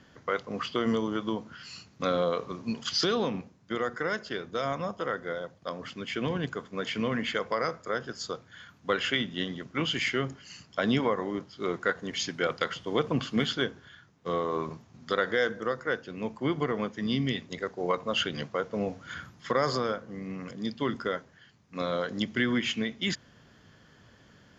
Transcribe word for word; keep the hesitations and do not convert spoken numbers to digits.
Поэтому что имел в виду? В целом бюрократия, да, она дорогая, потому что на чиновников, на чиновничий аппарат тратятся большие деньги. Плюс еще они воруют как не в себя. Так что в этом смысле дорогая бюрократия. Но к выборам это не имеет никакого отношения. Поэтому фраза не только непривычной истины,